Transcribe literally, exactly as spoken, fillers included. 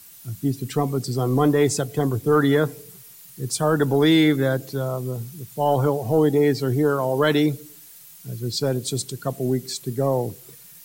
The Feast of Trumpets is on Monday, September thirtieth. It's hard to believe that uh, the, the fall holy days are here already. As I said, it's just a couple weeks to go.